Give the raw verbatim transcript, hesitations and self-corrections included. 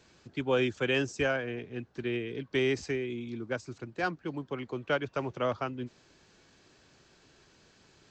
un tipo de diferencia eh, entre el P S y lo que hace el Frente Amplio. Muy por el contrario, estamos trabajando